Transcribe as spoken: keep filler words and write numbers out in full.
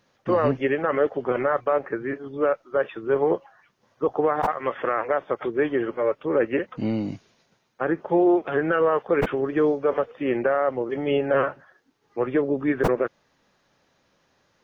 tubagira inama yo kugana banki zashyizeho zo kubaha amafaranga sako zegerejwe abaturage ariko hari n'abakoresha uburyo bw'amatsinda mu bimina mu buryo bw'ubwizero